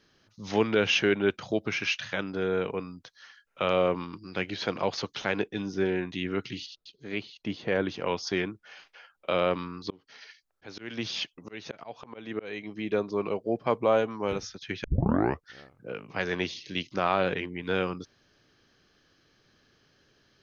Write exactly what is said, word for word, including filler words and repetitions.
wunderschöne tropische Strände und ähm, da gibt es dann auch so kleine Inseln, die wirklich richtig herrlich aussehen. Ähm, so persönlich würde ich ja auch immer lieber irgendwie dann so in Europa bleiben, weil das natürlich, äh, Ja. weiß ich nicht, liegt nahe irgendwie, ne? Und